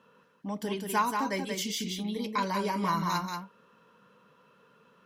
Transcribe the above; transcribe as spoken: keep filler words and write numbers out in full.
motorizzata dai dieci cilindri alla Yamaha.